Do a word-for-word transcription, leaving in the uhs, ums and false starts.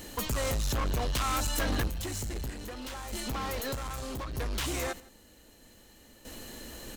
They show no ass, tell them kiss it. Them like my long, but them care.